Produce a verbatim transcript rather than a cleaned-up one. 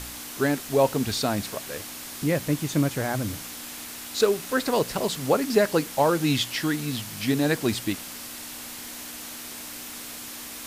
Grant, welcome to Science Friday. Yeah, thank you so much for having me. So, first of all, tell us, what exactly are these trees, genetically speaking?